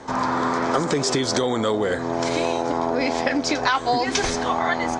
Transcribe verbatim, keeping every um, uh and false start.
I don't think Steve's going nowhere. We fed him two apples. He has a scar on his